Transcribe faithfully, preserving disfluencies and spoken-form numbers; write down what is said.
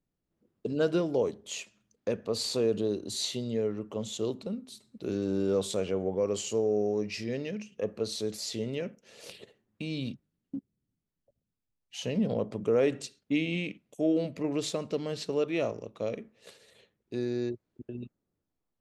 Na Deloitte é para ser eh, Senior Consultant, eh, ou seja, eu agora sou Junior, é para ser Senior, e sim, é um upgrade, e com progressão também salarial, ok? Eh,